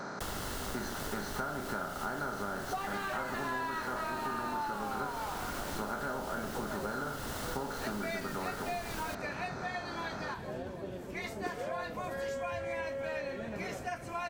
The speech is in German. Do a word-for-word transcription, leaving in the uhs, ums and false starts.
Ist Estaniker einerseits ein agronomischer, ökonomischer Begriff, so hat er auch eine kulturelle, volkstümliche Bedeutung. Kiste zweiundfünfzig Schweine Erdbeeren, Kiste zwei